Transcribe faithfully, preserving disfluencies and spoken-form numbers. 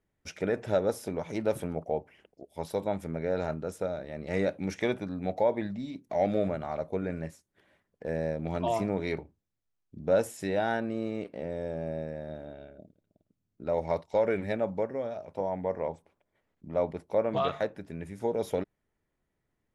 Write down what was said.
مشكلتها بس الوحيدة في المقابل، وخاصة في مجال الهندسة. يعني هي مشكلة المقابل دي عموما على كل الناس، آه، مهندسين اه. وغيره. بس يعني آه، لو هتقارن هنا بره، طبعا بره أفضل. لو بتقارن ما بحتة إن في فرص ولا